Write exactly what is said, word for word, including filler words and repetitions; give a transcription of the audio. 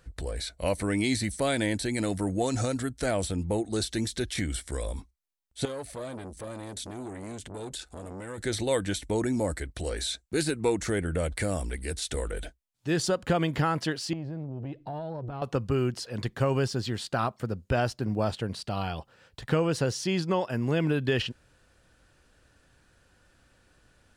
Place, offering easy financing and over one hundred thousand boat listings to choose from. Sell, find, and finance new or used boats on America's largest boating marketplace. Visit boat trader dot com to get started. This upcoming concert season will be all about the boots, and Tecovas is your stop for the best in Western style. Tecovas has seasonal and limited edition